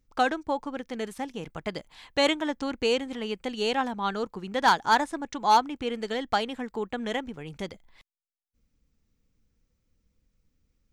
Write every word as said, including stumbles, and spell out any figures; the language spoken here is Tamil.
கடும் போக்குவரத்து நெரிசல் ஏற்பட்டது. பெருங்களத்தூர் பேருந்து நிலையத்தில் ஏராளமானோர் குவிந்ததால் அரசு மற்றும் ஆம்னி பேருந்துகளில் பயணிகள் கூட்டம் நிரம்பி வழிந்தது.